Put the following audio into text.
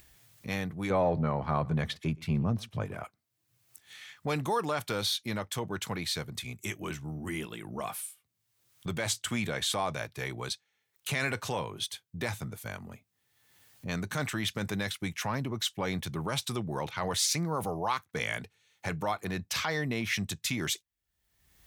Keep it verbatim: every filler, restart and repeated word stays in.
And we all know how the next eighteen months played out. When Gord left us in October twenty seventeen, it was really rough. The best tweet I saw that day was, "Canada closed, death in the family." And the country spent the next week trying to explain to the rest of the world how a singer of a rock band had brought an entire nation to tears.